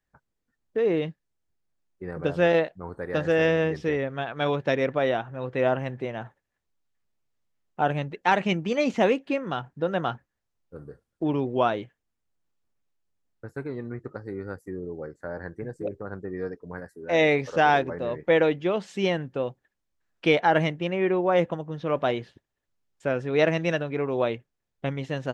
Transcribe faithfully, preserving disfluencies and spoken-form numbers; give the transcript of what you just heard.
Sí. Y de verdad me, Entonces, me gustaría ese entonces sí, ambiente. me, me gustaría ir para allá. Me gustaría ir a Argentina. Argenti- Argentina y ¿sabéis quién más? ¿Dónde más? ¿Dónde? Uruguay. Pasa que yo no he visto casi videos así de Uruguay. O sea, de Argentina sí he visto bastante videos de cómo es la ciudad y eso, pero de Uruguay no he Exacto. visto. Pero yo siento que Argentina y Uruguay es como que un solo país. O sea, si voy a Argentina, tengo que ir a Uruguay. Es mi sensación.